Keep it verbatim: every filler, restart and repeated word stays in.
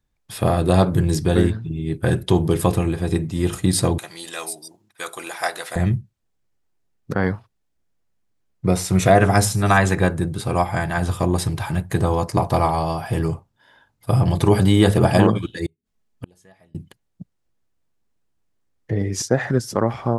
فدهب بالنسبة لي ايوه. بقت توب الفترة اللي فاتت دي، رخيصة وجميلة وفيها كل حاجة، فاهم؟ ايوه. بس مش عارف، حاسس ان انا عايز اجدد بصراحة، يعني عايز اخلص امتحانات كده واطلع طلعة حلوة. فمطروح دي هتبقى حلوة اه. ولا ايه؟ ولا ساحل؟ إيه، الساحل الصراحة